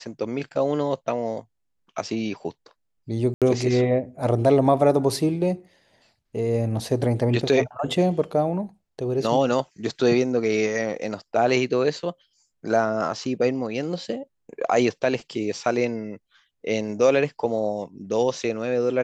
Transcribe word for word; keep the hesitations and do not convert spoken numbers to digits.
trescientos mil cada uno, estamos así justo. Y yo creo Preciso. que arrendar lo más barato posible, eh, no sé, treinta mil Yo pesos a estoy, la noche por cada uno, ¿te parece? no, no, yo estuve viendo que en hostales y todo eso, la, así para ir moviéndose, hay hostales que salen en dólares como doce nueve dólares